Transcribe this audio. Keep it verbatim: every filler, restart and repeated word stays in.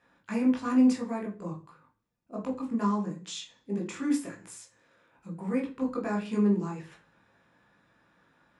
I am planning to write a book, a book of knowledge in the true sense, a great book about human life.